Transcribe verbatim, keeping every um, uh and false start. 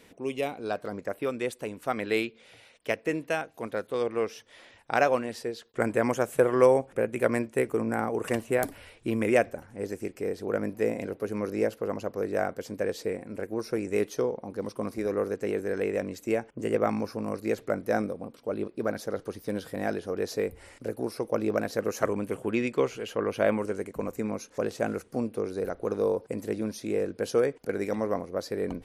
Concluya la tramitación de esta infame ley que atenta contra todos los aragoneses. Planteamos hacerlo prácticamente con una urgencia inmediata, es decir, que seguramente en los próximos días pues vamos a poder ya presentar ese recurso y, de hecho, aunque hemos conocido los detalles de la ley de amnistía, ya llevamos unos días planteando bueno, pues cuáles iban a ser las posiciones generales sobre ese recurso, cuáles iban a ser los argumentos jurídicos. Eso lo sabemos desde que conocimos cuáles sean los puntos del acuerdo entre Junts y el P S O E, pero digamos, vamos, va a ser en,